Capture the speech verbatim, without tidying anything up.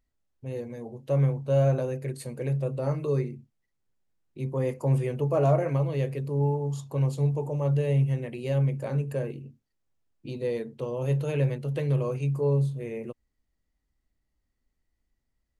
Me, me gusta, me gusta la descripción que le estás dando y, y pues confío en tu palabra, hermano, ya que tú conoces un poco más de ingeniería mecánica y, y de todos estos elementos tecnológicos. eh,